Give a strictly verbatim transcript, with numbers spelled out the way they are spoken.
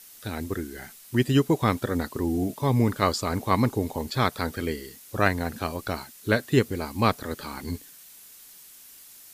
ทหารเรือวิทยุเพื่อความตระหนักรู้ข้อมูลข่าวสารความมั่นคงของชาติทางทะเลรายงานข่าวอากาศและเทียบเวลามาตรฐาน